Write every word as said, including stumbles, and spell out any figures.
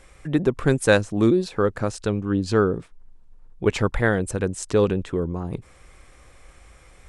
did the princess lose her accustomed reserve, which her parents had instilled into her mind?